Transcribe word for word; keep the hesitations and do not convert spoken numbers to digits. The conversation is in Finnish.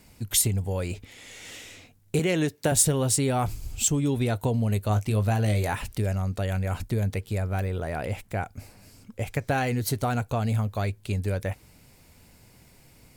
yksin voi edellyttää sellaisia sujuvia kommunikaatiovälejä työnantajan ja työntekijän välillä, ja ehkä, ehkä tämä ei nyt sitten ainakaan ihan kaikkiin työte